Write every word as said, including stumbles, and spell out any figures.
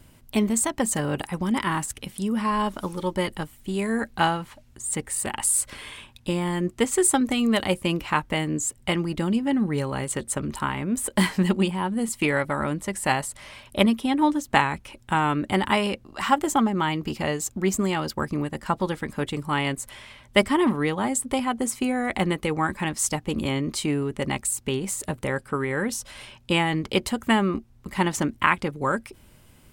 In this episode, I want to ask if you have a little bit of fear of success. And this is something that I think happens and we don't even realize it sometimes, that we have this fear of our own success and it can hold us back. Um, and I have this on my mind because recently I was working with a couple different coaching clients that kind of realized that they had this fear and that they weren't kind of stepping into the next space of their careers. And it took them kind of some active work